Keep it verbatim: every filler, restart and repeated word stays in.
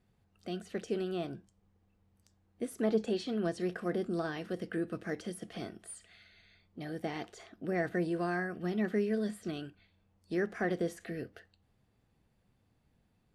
Thanks for tuning in. This meditation was recorded live with a group of participants. Know that wherever you are, whenever you're listening, you're part of this group.